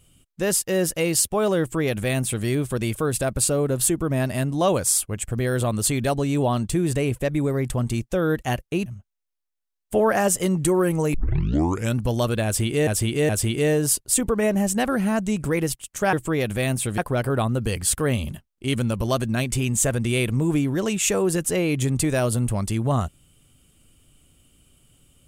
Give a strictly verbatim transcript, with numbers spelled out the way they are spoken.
This is a spoiler-free advance review for the first episode of Superman and Lois, which premieres on the C W on Tuesday, February twenty-third at eight p m For as enduringly and beloved as he is, as he is, as he is, Superman has never had the greatest track-free advance review record on the big screen. Even the beloved nineteen seventy-eight movie really shows its age in two thousand twenty-one.